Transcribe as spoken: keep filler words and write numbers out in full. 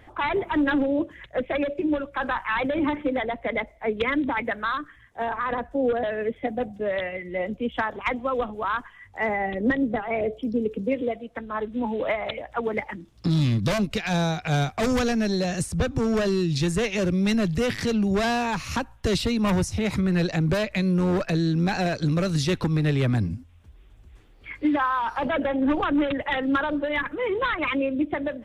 قال أنه سيتم القضاء عليها خلال ثلاث أيام بعدما عرفوا سبب انتشار العدوى، وهو منبع تي بي الكبير الذي تم رسمه أول أمس. دونك أولا الأسباب هو الجزائر من الداخل، وحتى شيء ما هو صحيح من الأنباء أنه المرض جاكم من اليمن. لا أبدا، هو من المرض هنا يعني بسبب